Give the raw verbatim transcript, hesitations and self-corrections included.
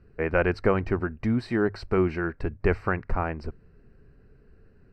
that it's going to reduce your exposure to different kinds of